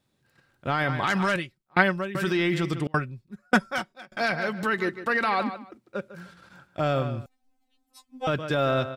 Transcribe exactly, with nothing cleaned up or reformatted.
And I am I'm ready. I am ready for the age of the Dwarden. Bring it, bring it on. um, but uh,